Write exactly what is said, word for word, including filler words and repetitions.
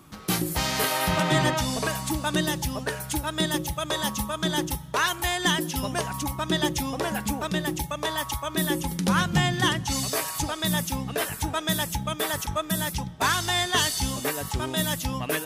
Pamela chu, Pamela chu, Pamela chu, Pamela chu, Pamela chu, Pamela chu, Pamela chu, Pamela chu, Pamela chu, Pamela chu, Pamela chu, Pamela chu, Pamela chu, Pamela chu, Pamela chu, Pamela chu, Pamela chu, Pamela chu, Pamela chu, Pamela chu, Pamela chu.